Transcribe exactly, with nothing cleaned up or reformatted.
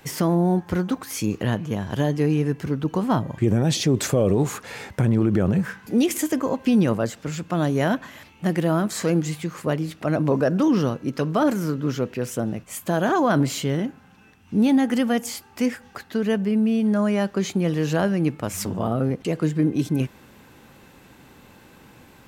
Są produkcji radia. Radio je wyprodukowało. jedenaście utworów pani ulubionych? Nie chcę tego opiniować. Proszę pana, ja nagrałam w swoim życiu, chwalić Pana Boga, dużo i to bardzo dużo piosenek. Starałam się nie nagrywać tych, które by mi no, jakoś nie leżały, nie pasowały. Jakoś bym ich nie